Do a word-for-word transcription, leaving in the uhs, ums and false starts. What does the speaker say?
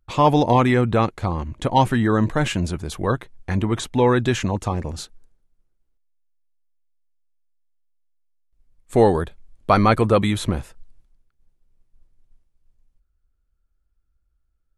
Havel Audio dot com to offer your impressions of this work and to explore additional titles. Foreword by Michael W. Smith.